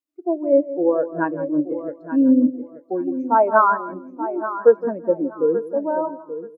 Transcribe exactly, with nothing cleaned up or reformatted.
comfortable with, or not even going to entertain, or you try it on and first time it doesn't go so well,